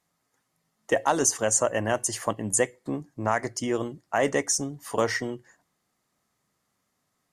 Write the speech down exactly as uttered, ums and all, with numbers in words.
Der Allesfresser ernährt sich von Insekten, Nagetieren, Eidechsen, Fröschen,